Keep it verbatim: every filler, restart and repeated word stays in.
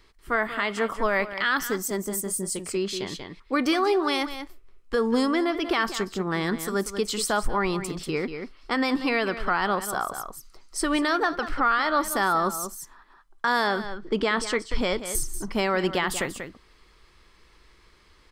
for hydrochloric acid synthesis and secretion. We're dealing with the lumen of the gastric gland, so let's get yourself oriented here. And then here are the parietal cells. So we know that the parietal cells of the gastric pits, okay, or the gastric